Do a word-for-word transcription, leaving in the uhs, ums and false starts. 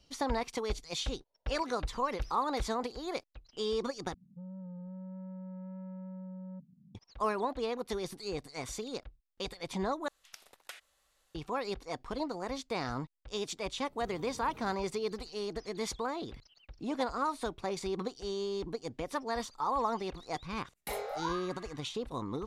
Some next to it's a sheep. It'll go toward it all on its own to eat it. Uh, but or it won't be able to uh, uh, see it. It uh, to know where. Before it, uh, putting the letters down, it uh, check whether this icon is uh, uh, displayed. You can also place uh, uh, bits of lettuce all along the uh, path. Uh, the, the sheep will move